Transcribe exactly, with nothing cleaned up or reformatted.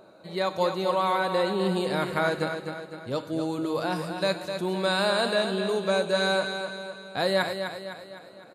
يقدر عليه أحد يقول أهلكت مالا لبدا.